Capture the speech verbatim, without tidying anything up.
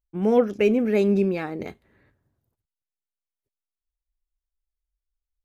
Mor benim rengim yani.